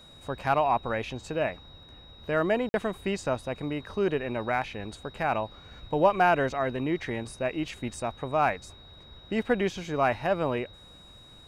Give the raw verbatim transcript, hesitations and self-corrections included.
for cattle operations today. There are many different feedstuffs that can be included in the rations for cattle, but what matters are the nutrients that each feedstuff provides. Beef producers rely heavily